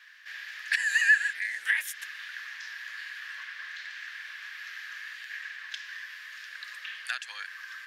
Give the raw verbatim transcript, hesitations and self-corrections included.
Nest. Na toll.